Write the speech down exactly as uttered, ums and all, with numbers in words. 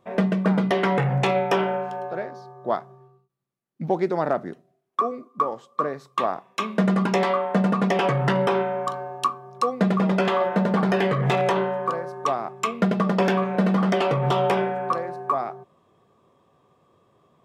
tres, cuatro. Un poquito más rápido. Un, dos, tres, cuatro. Un, dos, tres, cuatro.